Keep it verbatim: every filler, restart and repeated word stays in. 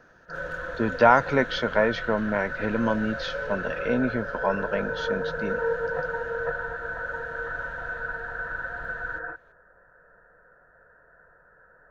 De dagelijkse reiziger merkt helemaal niets van de enige verandering sindsdien.